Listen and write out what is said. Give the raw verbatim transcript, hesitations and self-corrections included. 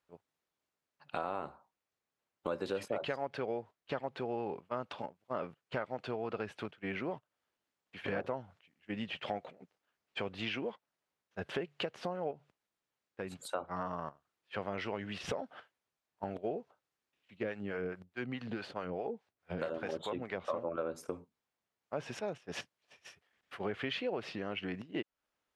Ah, ouais, déjà Tu ça. fais quarante euros, quarante euros, vingt, trente, vingt, quarante euros de resto tous les jours. Tu fais, Ouais. attends, tu- je lui ai dit, tu te rends compte, sur dix jours, ça te fait quatre cents euros. T'as une, C'est ça. un- sur vingt jours, huit cents. En gros, tu gagnes euh, deux mille deux cents euros. Euh, T'as il la te reste quoi, moitié mon qui part garçon? dans le resto. Ah, c'est ça. Il faut réfléchir aussi, hein, je lui ai dit.